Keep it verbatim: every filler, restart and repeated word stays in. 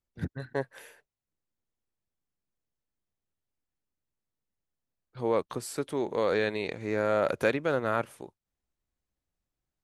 هو قصته آه، يعني هي تقريبا انا عارفه.